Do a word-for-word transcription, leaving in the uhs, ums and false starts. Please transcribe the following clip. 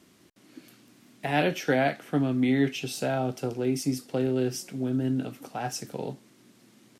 Add a track from Amir Chosau to Lacey's playlist Women of Classical.